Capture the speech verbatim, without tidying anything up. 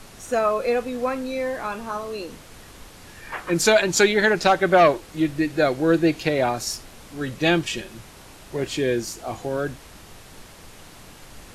So it'll be one year on Halloween. And so and so you're here to talk about you did the Worthy Chaos Redemption, which is a horde